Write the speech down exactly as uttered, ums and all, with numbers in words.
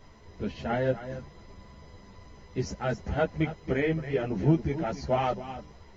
तो शायद इस आध्यात्मिक प्रेम की अनुभूति का स्वाद